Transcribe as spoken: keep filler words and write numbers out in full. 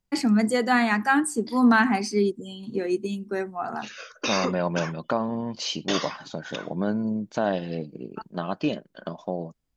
什么阶段呀？刚起步吗？还是已经有一定规模了？呃，没有没有没有，刚起步吧，算是我们在拿店，然后